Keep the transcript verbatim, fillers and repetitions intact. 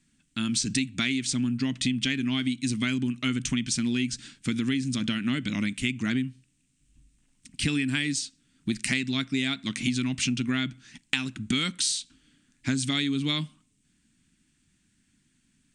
Um, Sadiq Bey, if someone dropped him. Jaden Ivey is available in over twenty percent of leagues. For the reasons I don't know, but I don't care. Grab him. Killian Hayes, with Cade likely out, like he's an option to grab. Alec Burks has value as well.